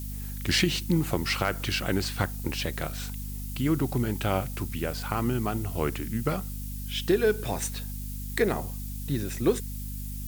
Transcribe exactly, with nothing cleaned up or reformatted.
Geschichten vom Schreibtisch eines Faktencheckers. Geodokumentar Tobias Hamelmann heute über Stille Post. Genau, dieses Lust